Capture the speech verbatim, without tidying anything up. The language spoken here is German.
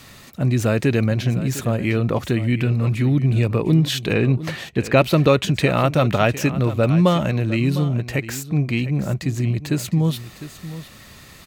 an die Seite der Menschen in Israel und auch der Jüdinnen und Juden hier bei uns stellen. Jetzt gab es am Deutschen Theater am dreizehnten November eine Lesung mit Texten gegen Antisemitismus.